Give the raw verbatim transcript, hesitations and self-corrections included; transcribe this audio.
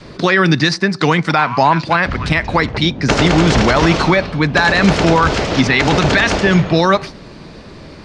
Player in the distance going for that bomb plant, but can't quite peek because Ziwoo's well equipped with that M four. He's able to best him. Borup